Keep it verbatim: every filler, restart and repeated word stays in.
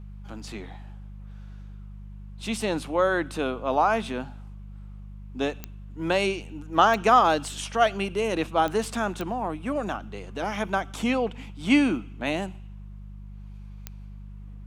happens here. She sends word to Elijah that may my gods strike me dead if by this time tomorrow you're not dead, that I have not killed you, man.